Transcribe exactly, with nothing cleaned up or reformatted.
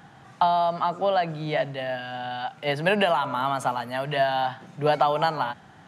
Um, aku lagi ada, ya sebenarnya udah lama masalahnya, udah dua tahunan lah.